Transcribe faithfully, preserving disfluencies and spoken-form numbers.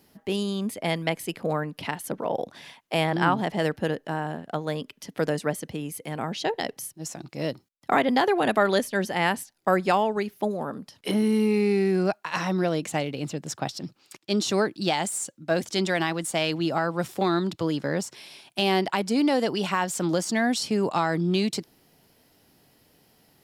beans and Mexicorn casserole. And mm. I'll have Heather put a, uh, a link to, for those recipes in our show notes. That sounds good. All right, another one of our listeners asked, are y'all reformed? Ooh, I'm really excited to answer this question. In short, yes, both Ginger and I would say we are reformed believers. And I do know that we have some listeners who are new to